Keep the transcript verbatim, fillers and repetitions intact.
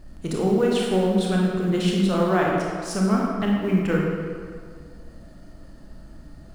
It always forms when the conditions are right, summer and winter.